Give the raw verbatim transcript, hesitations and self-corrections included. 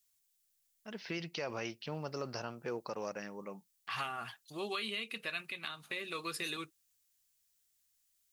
अरे फिर क्या भाई, क्यों मतलब धर्म पे वो करवा रहे हैं वो लोग। हाँ, वो वही है कि धर्म के नाम पे लोगों से लूट।